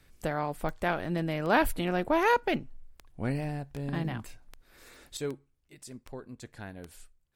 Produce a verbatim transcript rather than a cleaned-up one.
they're all fucked out. And then they left, and you're like, what happened? What happened? I know. So it's important to kind of